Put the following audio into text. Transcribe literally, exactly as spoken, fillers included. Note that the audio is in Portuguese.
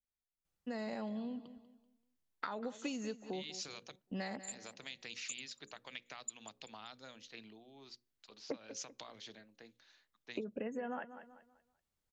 né? É um algo físico, Isso, exata- né? exatamente. Tem físico e está conectado numa tomada onde tem luz, toda essa, essa parte, né? Não tem, não tem. E o preço é enorme.